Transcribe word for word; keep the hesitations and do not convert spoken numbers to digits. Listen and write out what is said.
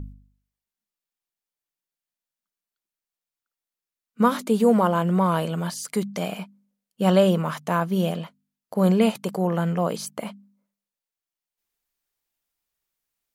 Mahti Jumalan maailmas kytee ja leimahtaa viel kuin lehtikullan loiste.